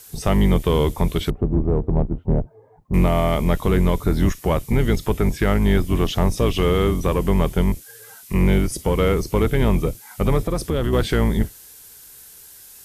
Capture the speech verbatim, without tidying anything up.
sami, no to konto się przedłuży automatycznie na, na kolejny okres już płatny, więc potencjalnie jest duża szansa, że zarobią na tym spore, spore pieniądze. Natomiast teraz pojawiła się